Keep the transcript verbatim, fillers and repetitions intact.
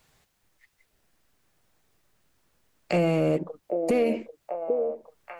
É T.